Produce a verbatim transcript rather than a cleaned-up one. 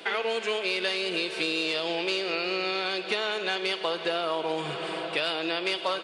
يعرج إليه في يوم كان مقداره كان مقداره